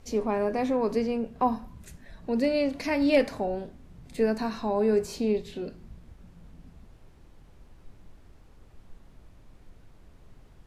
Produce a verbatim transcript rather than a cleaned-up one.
喜欢的，但是我最近哦，我最近看叶童，觉得她好有气质。